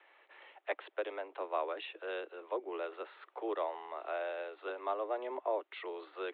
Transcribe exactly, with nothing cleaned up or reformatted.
Eksperymentowałeś w ogóle ze skórą, z malowaniem oczu, z